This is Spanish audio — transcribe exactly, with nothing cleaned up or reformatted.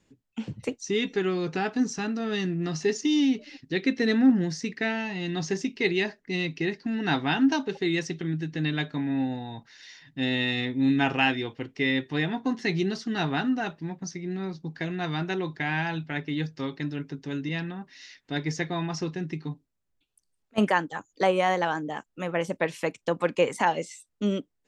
Sí. Sí, pero estaba pensando en, no sé si, ya que tenemos música, eh, no sé si querías, eh, ¿quieres como una banda o preferirías simplemente tenerla como eh, una radio? Porque podríamos conseguirnos una banda, podemos conseguirnos buscar una banda local para que ellos toquen durante todo el día, ¿no? Para que sea como más auténtico. Me encanta la idea de la banda, me parece perfecto porque, ¿sabes?